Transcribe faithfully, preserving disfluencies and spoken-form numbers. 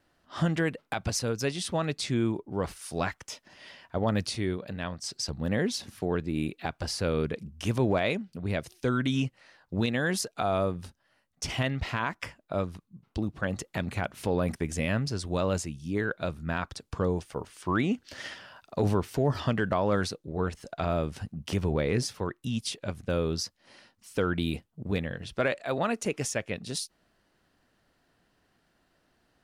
hundred episodes, I just wanted to reflect. I wanted to announce some winners for the episode giveaway. We have thirty winners of ten pack of Blueprint MCAT full-length exams, as well as a year of Mappd Pro for free. Over four hundred dollars worth of giveaways for each of those thirty winners. But I, I want to take a second just